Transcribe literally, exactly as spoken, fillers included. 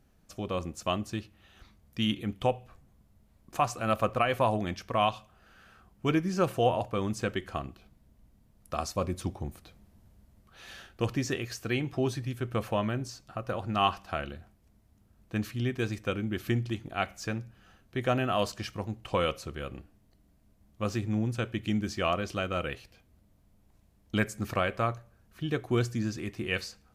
zwanzig zwanzig, die im Top fast einer Verdreifachung entsprach, wurde dieser Fonds auch bei uns sehr bekannt. Das war die Zukunft. Doch diese extrem positive Performance hatte auch Nachteile, denn viele der sich darin befindlichen Aktien begannen ausgesprochen teuer zu werden, was sich nun seit Beginn des Jahres leider rächt. Letzten Freitag fiel der Kurs dieses E T Fs